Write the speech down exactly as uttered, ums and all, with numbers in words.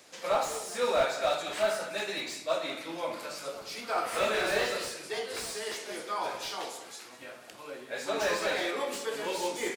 Prasas cilvēks, kāds jūs esat, nedrīkst vadīt domu. Tas šitāds vēl ir sēž pie galda šausmas. Es vēlreiz teicu.